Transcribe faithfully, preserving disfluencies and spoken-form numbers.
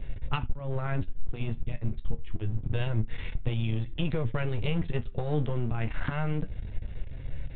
Opera lines, please get in touch with them. They use eco-friendly inks. It's all done by hand.